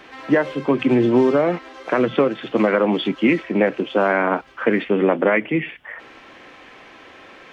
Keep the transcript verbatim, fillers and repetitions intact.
Γεια σου κόκκινη σβούρα. Καλώς όρισες στο Μέγαρο Μουσικής, στην αίθουσα Χρήστος Λαμπράκης.